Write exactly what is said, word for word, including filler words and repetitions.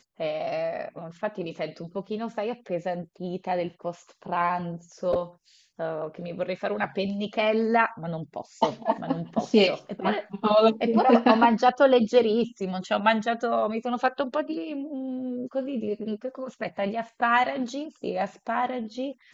Eh, infatti mi sento un pochino, sai, appesantita del post pranzo, eh, che mi vorrei fare una pennichella, ma non posso, ma non Sì, posso. Eppure, ho la eppure ho stessa- mangiato leggerissimo, cioè ho mangiato, mi sono fatto un po' di, mm, così, di, di- che- aspetta, gli asparagi, sì, asparagi